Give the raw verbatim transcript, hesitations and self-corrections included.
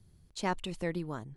Chapter thirty-one.